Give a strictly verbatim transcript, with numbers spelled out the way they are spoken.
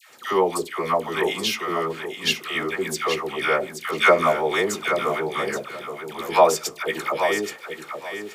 областю на іншу, іншу пів цього буде південна Волинська, де готувалися старі хати,